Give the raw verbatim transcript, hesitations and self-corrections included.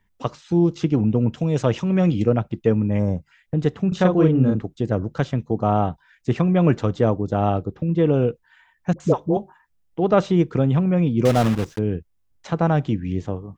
박수치기 운동을 통해서 혁명이 일어났기 때문에 현재 통치하고 있는 독재자 루카셴코가 이제 혁명을 저지하고자 그 통제를 했었고, 또다시 그런 혁명이 일어나는 것을 차단하기 위해서